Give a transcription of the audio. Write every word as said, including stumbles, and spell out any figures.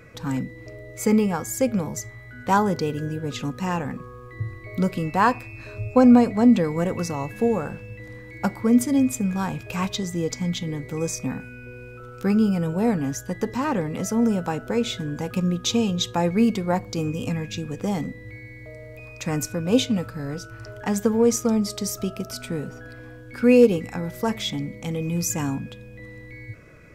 time, sending out signals validating the original pattern. Looking back, one might wonder what it was all for. A coincidence in life catches the attention of the listener, bringing an awareness that the pattern is only a vibration that can be changed by redirecting the energy within. Transformation occurs as the voice learns to speak its truth, creating a reflection and a new sound.